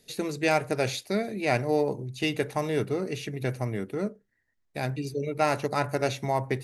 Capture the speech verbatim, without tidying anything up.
Tanıştığımız bir arkadaştı. Yani o şeyi de tanıyordu. Eşimi de tanıyordu. Yani biz onu daha çok arkadaş muhabbeti